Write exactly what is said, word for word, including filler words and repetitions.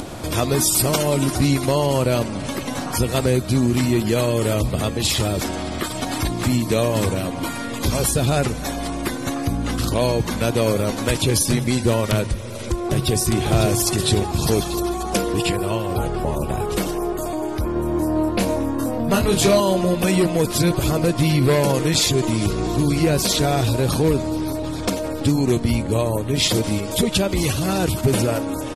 همه سال بیمارم ز غم دوری یارم، همه شب بیدارم تا سحر خواب ندارم. نه کسی میداند نه کسی هست که چون خود به کنارم ماند. من و جام و می مطرب همه دیوانه شدیم، گویی از شهر خود دور و بیگانه شدیم. تو کمی حرف بزن